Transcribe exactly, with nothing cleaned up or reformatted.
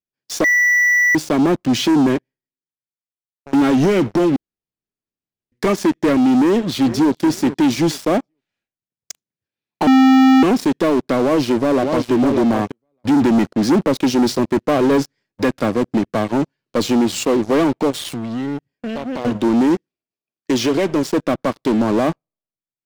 Ça, ça m'a touché, mais on a eu un bon moment. Quand c'est terminé, j'ai dit, ok, c'était juste ça. C'était à Ottawa, je vais à l'appartement de ma d'une de mes cousines parce que je ne me sentais pas à l'aise d'être avec mes parents, parce que je me voyais encore souillé, pas pardonné. Et je reste dans cet appartement-là.